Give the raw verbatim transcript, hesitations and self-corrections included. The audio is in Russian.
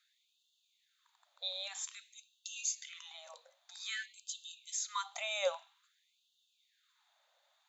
Если бы ты стрелял, я бы тебе не смотрел.